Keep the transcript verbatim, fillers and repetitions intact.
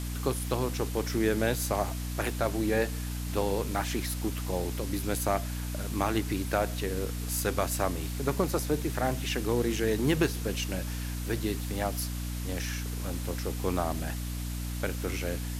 všetko z toho, čo počujeme, sa pretavuje do našich skutkov. To by sme sa mali pýtať seba samých. Dokonca svätý František hovorí, že je nebezpečné vedieť viac, než len to, čo konáme. Pretože